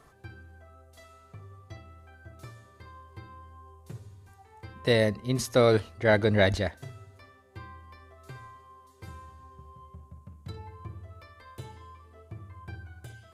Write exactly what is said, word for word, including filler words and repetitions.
Then install Dragon Raja.